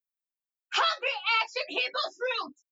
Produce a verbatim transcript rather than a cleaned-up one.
Hungry action, hippo fruit!